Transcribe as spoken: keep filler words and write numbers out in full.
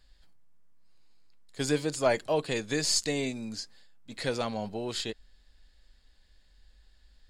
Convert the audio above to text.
Because if it's like, okay, this stings because I'm on bullshit,